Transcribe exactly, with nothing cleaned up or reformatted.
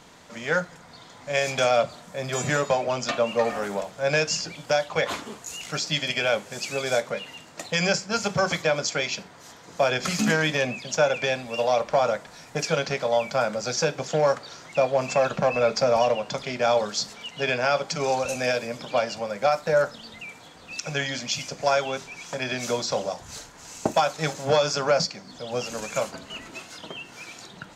Every year, and uh, and you'll hear about ones that don't go very well, and it's that quick for Stevie to get out. It's really that quick. And this this is a perfect demonstration. But if he's buried in inside a bin with a lot of product, it's going to take a long time. As I said before, that one fire department outside Ottawa took eight hours. They didn't have a tool, and they had to improvise when they got there. And they're using sheets of plywood, and it didn't go so well. But it was a rescue. It wasn't a recovery.